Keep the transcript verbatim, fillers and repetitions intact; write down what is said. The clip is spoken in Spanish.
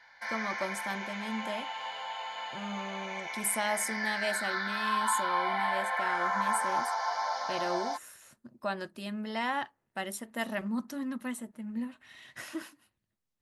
como constantemente, mmm, quizás una vez al mes o una vez cada dos meses, pero uff, cuando tiembla parece terremoto y no parece temblor.